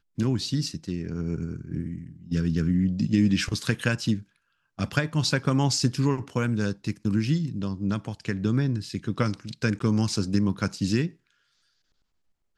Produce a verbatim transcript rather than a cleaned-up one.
Non, aussi, c'était, euh, il y avait, il y avait eu, il y a eu des choses très créatives. Après, quand ça commence, c'est toujours le problème de la technologie dans n'importe quel domaine. C'est que quand elle commence à se démocratiser,